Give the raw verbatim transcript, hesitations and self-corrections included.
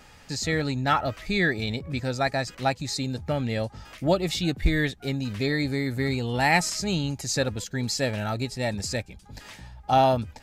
necessarily not appear in it, because like I like you see in the thumbnail, what if she appears in the very very very last scene to set up a Scream seven? And I'll get to that in a second. Um,